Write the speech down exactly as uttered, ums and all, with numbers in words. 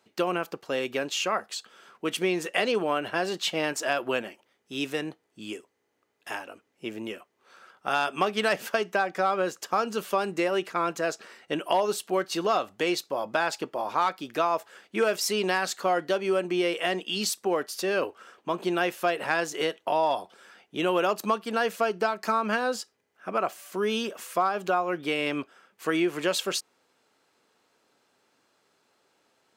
don't have to play against sharks, which means anyone has a chance at winning. Even you, Adam, even you. Uh, Monkey Knife Fight dot com has tons of fun daily contests in all the sports you love. Baseball, basketball, hockey, golf, U F C, NASCAR, W N B A, and esports too. Monkey Knife Fight has it all. You know what else Monkey Knife Fight dot com has? How about a free five dollar game for you for just for